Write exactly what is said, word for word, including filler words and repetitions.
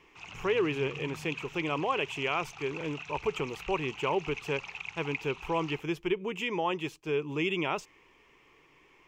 Prayer is a, an essential thing, and I might actually ask, and I'll put you on the spot here, Joel, but uh, haven't uh, primed you for this, but would you mind just uh, leading us